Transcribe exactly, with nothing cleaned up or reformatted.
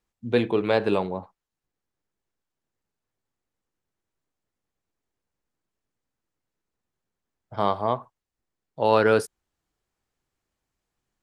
बिल्कुल मैं दिलाऊंगा। हाँ हाँ। और